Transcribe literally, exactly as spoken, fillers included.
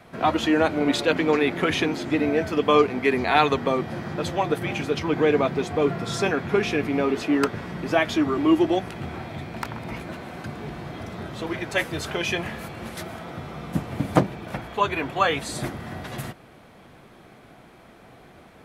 Obviously, you're not going to be stepping on any cushions getting into the boat and getting out of the boat. That's one of the features that's really great about this boat. The center cushion, if you notice here, is actually removable. So we can take this cushion, plug it in place,